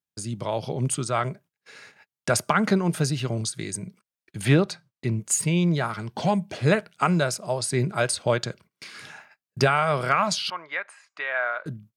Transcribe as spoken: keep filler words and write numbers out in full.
Sie brauche, um zu sagen, das Banken- und Versicherungswesen wird in zehn Jahren komplett anders aussehen als heute. Da rast schon jetzt der